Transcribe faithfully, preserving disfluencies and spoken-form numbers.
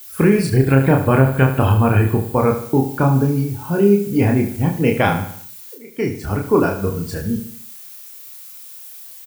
Fridge भित्रका बरफका तहमा रहेको परत उक्काउँदै हरेक बिहानी फ्याँक्ने काम निकै झर्को लाग्दो हुन्छ नि।